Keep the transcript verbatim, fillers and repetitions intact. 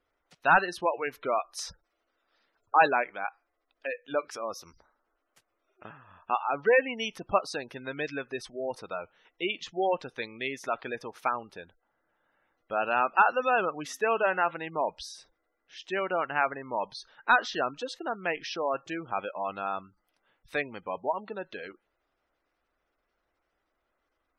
That is what we've got. I like that. It looks awesome. I really need to put something in the middle of this water, though. Each water thing needs like a little fountain. But um, at the moment, we still don't have any mobs. Still don't have any mobs. Actually, I'm just going to make sure I do have it on um, Thingamabob. What I'm going to do...